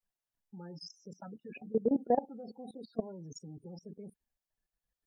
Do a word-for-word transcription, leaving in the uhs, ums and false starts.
mas você sabe que eu cheguei bem perto das construções, assim, então você tem